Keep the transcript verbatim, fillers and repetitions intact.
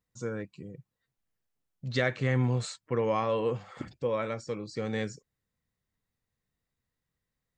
de que ya que hemos probado todas las soluciones,